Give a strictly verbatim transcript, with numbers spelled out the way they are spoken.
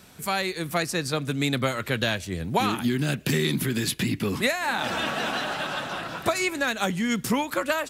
If I if I said something mean about a Kardashian, why? You're, you're not paying for this, people. Yeah. But even then, are you pro-Kardashian?